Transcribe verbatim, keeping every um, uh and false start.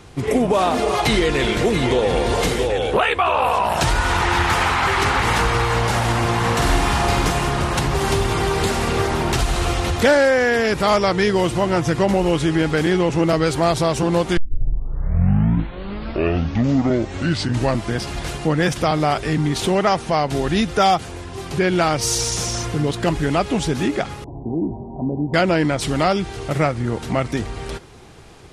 Cuba y en el mundo. ¡Playboy! ¿Qué tal, amigos? Pónganse cómodos y bienvenidos una vez más a su noticiero duro y sin guantes, con esta la emisora favorita de las de los campeonatos de liga americana y nacional, Radio Martí.